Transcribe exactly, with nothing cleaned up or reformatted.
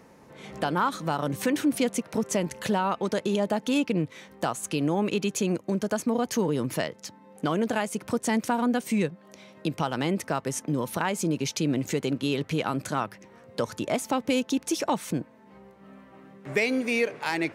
Danach waren fünfundvierzig Prozent klar oder eher dagegen, dass Genomediting unter das Moratorium fällt. neununddreißig Prozent waren dafür. Im Parlament gab es nur freisinnige Stimmen für den G L P-Antrag. Doch die S V P gibt sich offen. Wenn wir eine